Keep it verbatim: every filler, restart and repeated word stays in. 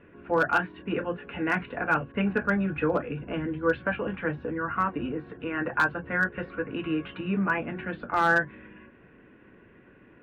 for us to be able to connect about things that bring you joy and your special interests and your hobbies. And as a therapist with A D H D, my interests are